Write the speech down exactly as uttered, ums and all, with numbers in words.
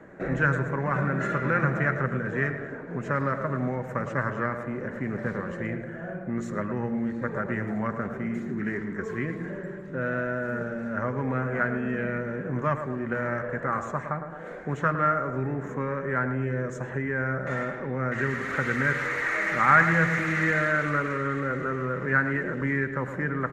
نجهزوا في رواحنا لاستغلالهم في اقرب الاجال، وان شاء الله قبل موافاه شهر جا في ألفين وثلاثة وعشرين نستغلوهم ويتمتع بهم المواطن في ولايه القصرين. آه هذوما يعني آه انضافوا الى قطاع الصحه، وان شاء الله ظروف آه يعني صحيه آه وجوده خدمات عاليه في آه يعني بتوفير